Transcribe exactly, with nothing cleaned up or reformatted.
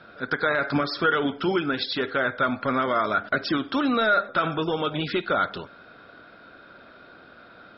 такая атмасфера утульнасці, якая там панавала. А ці утульна там было магніфікату?